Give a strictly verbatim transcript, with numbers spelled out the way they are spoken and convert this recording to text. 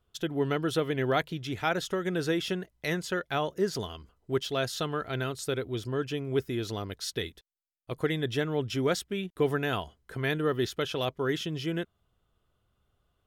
were members of an Iraqi jihadist organization, Ansar al-Islam, which last summer announced that it was merging with the Islamic State. According to General Giuseppe Governale, commander of a special operations unit,